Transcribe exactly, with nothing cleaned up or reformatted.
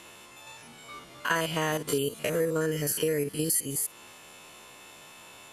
I had the Everyone Has Gary Busey's